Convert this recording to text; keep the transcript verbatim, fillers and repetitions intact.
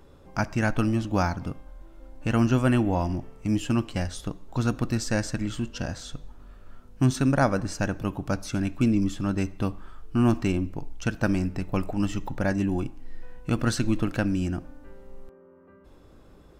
Ha attirato il mio sguardo. Era un giovane uomo e mi sono chiesto cosa potesse essergli successo. Non sembrava destare preoccupazione e quindi mi sono detto: non ho tempo, certamente qualcuno si occuperà di lui, e ho proseguito il cammino.